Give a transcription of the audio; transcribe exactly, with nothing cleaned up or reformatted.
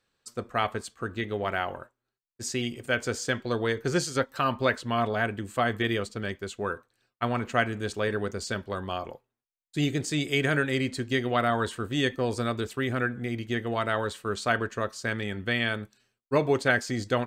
the profits per gigawatt hour to see if that's a simpler way, because this is a complex model. I had to do five videos to make this work. I want to try to do this later with a simpler model. So you can see eight hundred eighty-two gigawatt hours for vehicles, another three hundred eighty gigawatt hours for Cybertruck, Semi, and Van. Robotaxis don't